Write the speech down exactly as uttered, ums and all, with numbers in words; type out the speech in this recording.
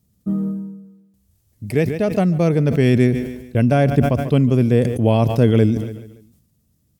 Greta തൺബർഗ് എന്ന പേര് രണ്ടായിരത്തി പത്തൊൻപതിലെ വാർത്തകളിൽ